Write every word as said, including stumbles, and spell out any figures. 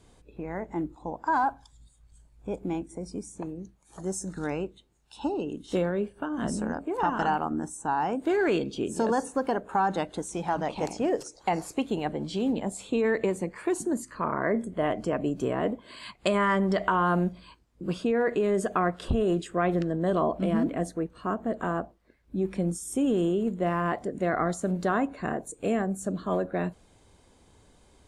here and pull up, it makes, as you see, this great cage. Very fun. Sort of yeah. pop it out on this side. Very ingenious. So let's look at a project to see how that okay. gets used. And speaking of ingenious, here is a Christmas card that Debbie did. And um, here is our cage right in the middle. Mm-hmm. And as we pop it up, you can see that there are some die cuts and some holographic